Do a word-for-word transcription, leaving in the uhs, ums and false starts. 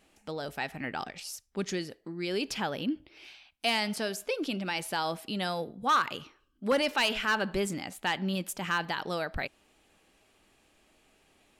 below five hundred dollars, which was really telling. And so I was thinking to myself, you know, why? What if I have a business that needs to have that lower price?